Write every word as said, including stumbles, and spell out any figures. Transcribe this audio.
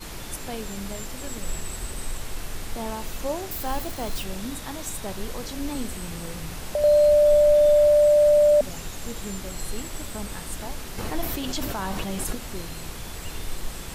display window to the rear. There are four further bedrooms and a study or gymnasium room, with window seat for front aspect and a feature fireplace with grill.